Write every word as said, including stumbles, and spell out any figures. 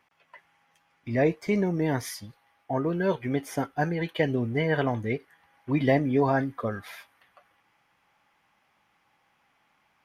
Il a été nommé ainsi en l'honneur du médecin américano-néerlandais Willem Johan Kolff.